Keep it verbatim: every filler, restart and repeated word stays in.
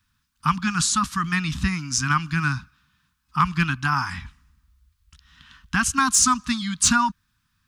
I'm going to suffer many things and I'm going to I'm going to die. That's not something you tell